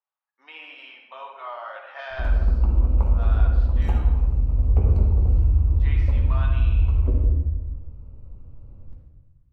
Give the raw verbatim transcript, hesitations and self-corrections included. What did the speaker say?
Me, Bogart, Hef, uh, Stu, J C Money.